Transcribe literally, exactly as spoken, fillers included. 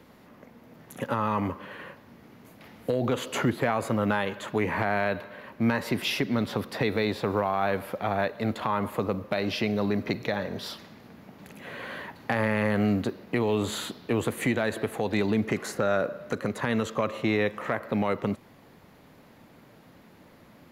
Um, August two thousand eight, we had massive shipments of T Vs arrive uh, in time for the Beijing Olympic Games. And it was, it was a few days before the Olympics that the containers got here, cracked them open.